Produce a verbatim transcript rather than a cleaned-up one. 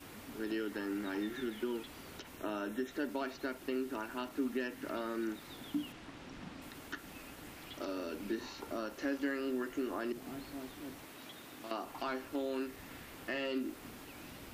video than I usually do. Uh, just step-by-step things on how to get um, uh, this uh, tethering working on your uh, iPhone, and